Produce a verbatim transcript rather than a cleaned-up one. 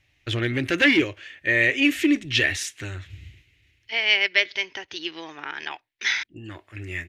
La sono inventata io. Eh, Infinite Jest. Eh, bel tentativo, ma no. No, niente.